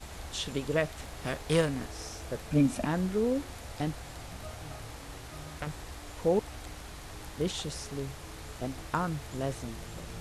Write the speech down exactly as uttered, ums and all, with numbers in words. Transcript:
she regret her illness, that Prince Andrew and quote viciously and unpleasantly.